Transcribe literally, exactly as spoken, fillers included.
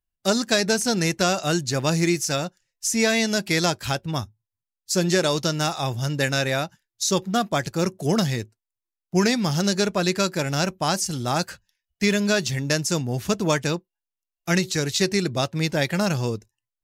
अल कायदाचा नेता अल जवाहिरीचा सीआयएनं केला खात्मा. संजय राऊतांना आव्हान देणाऱ्या स्वप्ना पाटकर कोण आहेत? पुणे महानगरपालिका करणार पाच लाख तिरंगा झेंड्यांचं मोफत वाटप आणि चर्चेतील बातमीत ऐकणार आहोत.